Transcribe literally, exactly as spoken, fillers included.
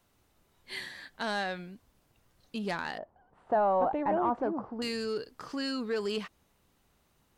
um, yeah. So and also do. Clue, Clue really